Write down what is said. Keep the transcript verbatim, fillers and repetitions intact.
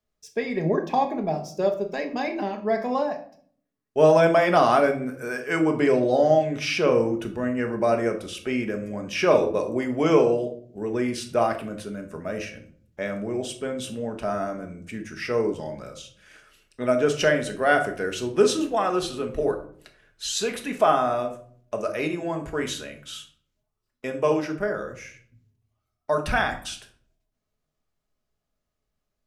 speed, and we're talking about stuff that they may not recollect. Well, they may not, and it would be a long show to bring everybody up to speed in one show, but we will release documents and information, and we'll spend some more time in future shows on this. And I just changed the graphic there. So this is why this is important. sixty-five of the eighty-one precincts in Bossier Parish are taxed.